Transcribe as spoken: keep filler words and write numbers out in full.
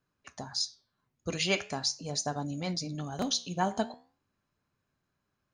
projectes i esdeveniments innovadors i d'alta qualitat.